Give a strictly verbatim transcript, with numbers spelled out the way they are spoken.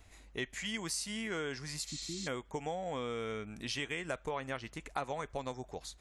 Et puis aussi, euh, je vous explique euh, comment euh, gérer l'apport énergétique avant et pendant vos courses.